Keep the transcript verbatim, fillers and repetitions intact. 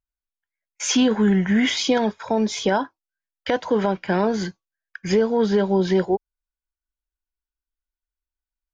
six rue Lucien Francia, quatre-vingt-quinze, zéro zéro zéro.